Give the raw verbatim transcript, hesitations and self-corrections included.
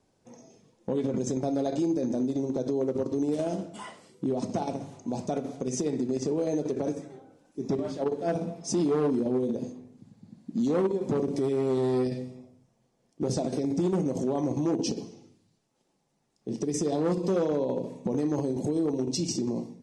Hoy representando a la quinta, en Tandil nunca tuvo la oportunidad y va a estar, va a estar presente. Y me dice, bueno, ¿te parece que te vaya a votar? Sí, obvio, abuela. Y obvio porque los argentinos nos jugamos mucho. El trece de agosto ponemos en juego muchísimo.